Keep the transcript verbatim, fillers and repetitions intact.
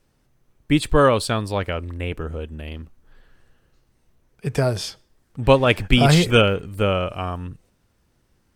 Beachboro sounds like a neighborhood name. It does. But like beach, uh, he, the the um,